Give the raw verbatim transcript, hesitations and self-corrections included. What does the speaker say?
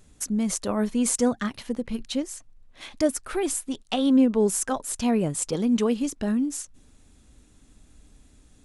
Does Miss Dorothy still act for the pictures? Does Chris, the amiable Scots Terrier, still enjoy his bones?